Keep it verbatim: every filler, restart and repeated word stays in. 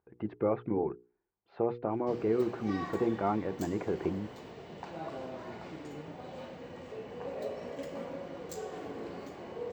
dit spørgsmål, så stammer gaveøkonomien fra den gang, at man ikke havde penge.